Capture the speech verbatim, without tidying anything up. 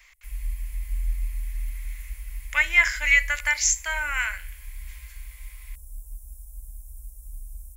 Поехали, Татарстан!